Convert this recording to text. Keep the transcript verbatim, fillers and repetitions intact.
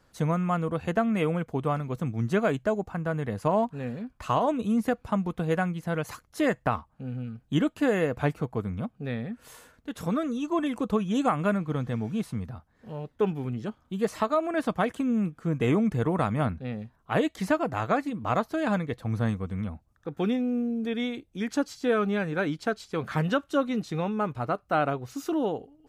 증언만으로 해당 내용을 보도하는 것은 문제가 있다고 판단을 해서 네. 다음 인쇄판부터 해당 기사를 삭제했다. 음흠. 이렇게 밝혔거든요. 네. 근데 저는 이걸 읽고 더 이해가 안 가는 그런 대목이 있습니다. 어떤 부분이죠? 이게 사과문에서 밝힌 그 내용대로라면 네. 아예 기사가 나가지 말았어야 하는 게 정상이거든요. 그러니까 본인들이 일 차 취재원이 아니라 이 차 취재원, 간접적인 증언만 받았다라고 스스로